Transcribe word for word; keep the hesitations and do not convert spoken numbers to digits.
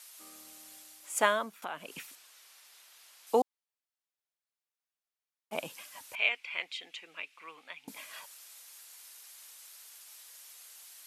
Psalm five. Oh, pay attention to my groaning.